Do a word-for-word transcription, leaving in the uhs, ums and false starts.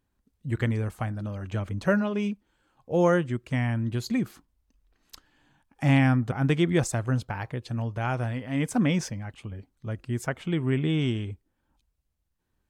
You can either find another job internally or you can just leave. And and they give you a severance package and all that. And, and it's amazing, actually. Like, it's actually really